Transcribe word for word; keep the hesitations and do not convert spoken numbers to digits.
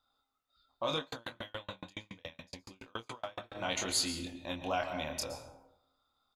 Other current Maryland doom bands include Earthride, Nitroseed, and Black Manta.